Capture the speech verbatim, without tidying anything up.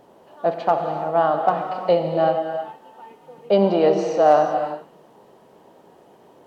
of travelling around. Back in uh, India's uh,